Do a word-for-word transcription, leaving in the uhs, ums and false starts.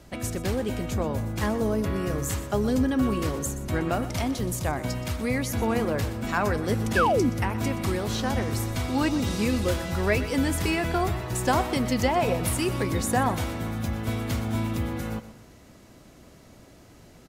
stability control, alloy wheels, aluminum wheels, remote engine start, rear spoiler, power liftgate, active grille shutters. Wouldn't you look great in this vehicle? Stop in today and see for yourself.